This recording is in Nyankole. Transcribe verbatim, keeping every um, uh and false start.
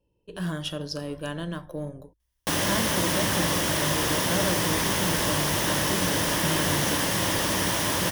aha nsharo za Uganda na Congo kandi rwagati